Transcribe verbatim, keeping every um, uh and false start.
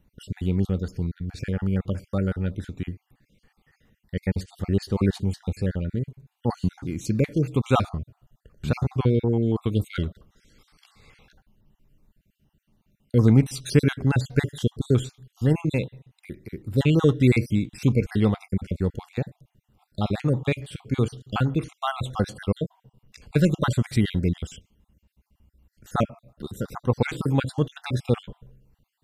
στα γεμίσματα στην μεσαία γραμμή, αν υπάρχει μπάλα να πεις ότι έκανες κεφαλιές και όλες είναι στην μεσαία γραμμή. Όχι, οι συμπαίκτες το ψάχνουν. Ψάχνουν το, το κεφάλι του. Ο Δημήτρης ξέρει ότι ένας παίκτης ο οποίος δεν είναι, δεν λέω ότι έχει σούπερ τελειώματα και με τα δυο πόδια, αλλά είναι ο παίκτης ο οποίος αν το έχει πάνω στο αριστερό, δεν θα το πάει στο δεξί για να τελειώσει. Θα, θα, θα προχωρήσει το βηματισμό του αριστερό.